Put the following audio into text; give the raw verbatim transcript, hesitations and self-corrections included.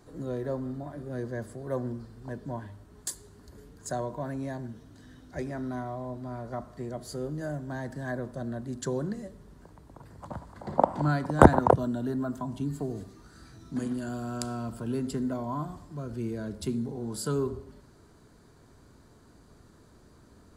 Người đông, mọi người về phố đông mệt mỏi. Chào bà con anh em. Anh em nào mà gặp thì gặp sớm nhá. Mai thứ hai đầu tuần là đi trốn đấy. Mai thứ hai đầu tuần là lên văn phòng chính phủ. Mình uh, phải lên trên đó bởi vì uh, trình bộ hồ sơ